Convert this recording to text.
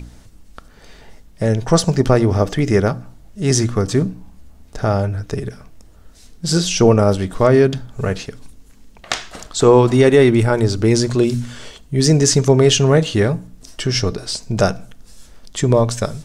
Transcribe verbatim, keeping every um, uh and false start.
And cross multiply, you will have three theta is equal to tan theta. This is shown as required right here. So the idea behind is basically using this information right here to show this. Done. Two marks done.